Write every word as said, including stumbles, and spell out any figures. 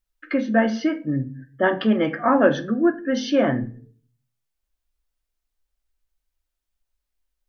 Efkes by sitten, dan kin ik alles goed besjen.